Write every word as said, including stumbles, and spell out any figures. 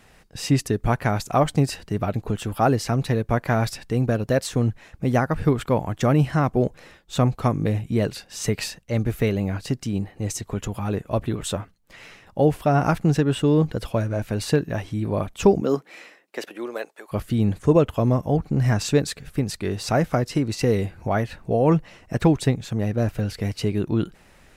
Sidste podcast afsnit, det var den kulturelle samtale podcast Dingbat og Datsun med Jakob Høvsgaard og Johnny Harbo, som kom med i alt seks anbefalinger til dine næste kulturelle oplevelser. Og fra aftenens episode, der tror jeg i hvert fald selv, jeg hiver to med. Kasper Hjulemand, biografien Fodbolddrømmer og den her svensk-finske sci-fi tv-serie White Wall er to ting, som jeg i hvert fald skal have tjekket ud.